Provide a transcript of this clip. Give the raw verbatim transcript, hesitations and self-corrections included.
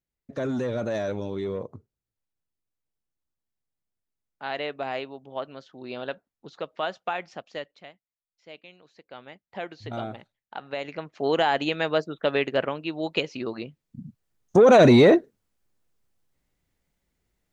कल देखा था यार मूवी वो। अरे भाई वो बहुत मस्त हुई है, मतलब उसका फर्स्ट पार्ट सबसे अच्छा है, सेकंड उससे कम है, थर्ड उससे कम हाँ। है। अब वेलकम फोर आ रही है, मैं बस उसका वेट कर रहा हूँ कि वो कैसी होगी। फोर आ रही है?